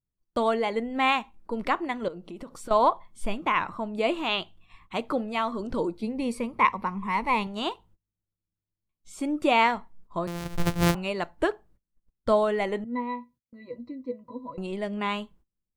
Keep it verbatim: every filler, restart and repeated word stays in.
Tôi là Linh Ma, cung cấp năng lượng kỹ thuật số, sáng tạo không giới hạn. Hãy cùng nhau hưởng thụ chuyến đi sáng tạo văn hóa vàng nhé. Xin chào, hội nghị ngay lập tức. Tôi là Linh Ma, người dẫn chương trình của hội nghị lần này.